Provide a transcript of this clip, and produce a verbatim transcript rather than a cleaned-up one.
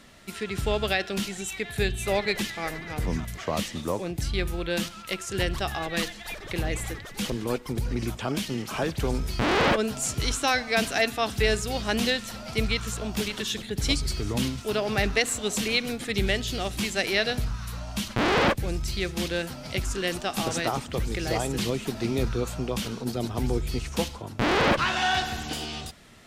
die für die Vorbereitung dieses Gipfels Sorge getragen haben. Vom Schwarzen Block. Und hier wurde exzellente Arbeit geleistet. Von Leuten mit militanten Haltung. Und ich sage ganz einfach, wer so handelt, dem geht es um politische Kritik oder um ein besseres Leben für die Menschen auf dieser Erde. Und hier wurde exzellente Arbeit geleistet. Das darf doch nicht sein. Solche Dinge dürfen doch in unserem Hamburg nicht vorkommen.